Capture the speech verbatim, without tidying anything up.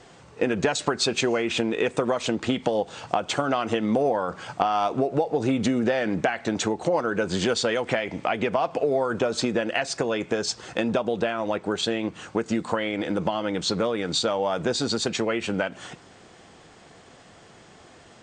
in a desperate situation, if the Russian people uh, turn on him more, uh, what, what will he do then, backed into a corner? Does he just say, okay, I give up, or does he then escalate this and double down like we're seeing with Ukraine in the bombing of civilians? So uh, this is a situation that